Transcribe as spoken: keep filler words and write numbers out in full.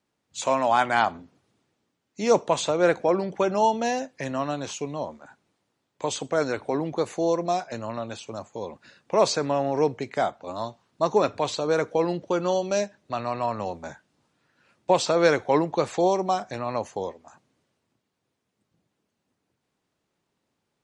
sono Anam. Io posso avere qualunque nome e non ho nessun nome. Posso prendere qualunque forma e non ho nessuna forma. Però sembra un rompicapo, no? Ma come posso avere qualunque nome ma non ho nome? Posso avere qualunque forma e non ho forma.